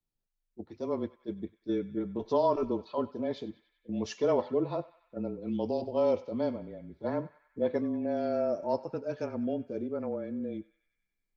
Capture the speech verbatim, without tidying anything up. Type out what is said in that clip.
وكتابه بت بت بتعرض وبتحاول تناقش المشكله وحلولها، كان الموضوع اتغير تماما يعني، فاهم؟ لكن آه، اعتقد اخر همهم تقريبا هو ان